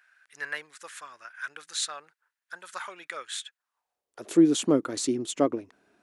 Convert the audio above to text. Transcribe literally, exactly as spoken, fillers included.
In the name of the Father, and of the Son, and of the Holy Ghost. And through the smoke I see him struggling.